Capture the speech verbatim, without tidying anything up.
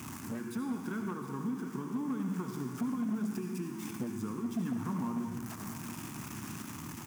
Для цього треба розробити прозору інфраструктуру інвестицій із залученням громади.